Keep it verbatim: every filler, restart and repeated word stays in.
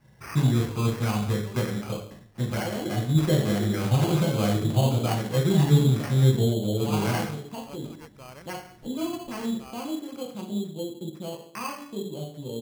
See your first round pick, Devin Cook. In fact, as you said there, you're one hundred percent right. You talk about it every really single goal all around. Now, in normal times, pharmaceutical companies wait until after the F D A